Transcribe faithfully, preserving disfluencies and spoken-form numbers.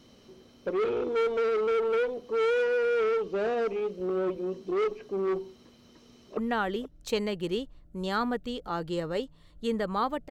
Приймемо Ленку за рідною дочку. உன்னாளி, சென்னகிரி, ஞாமதி ஆகியவை இந்த மாவட்ட